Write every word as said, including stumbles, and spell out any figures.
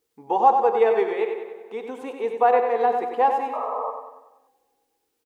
ਬਹੁਤ ਵਧੀਆ ਵਿਵੇਕ, ਕੀ ਤੁਸੀਂ ਇਸ ਬਾਰੇ ਪਹਿਲਾਂ ਸਿੱਖਿਆ ਸੀ?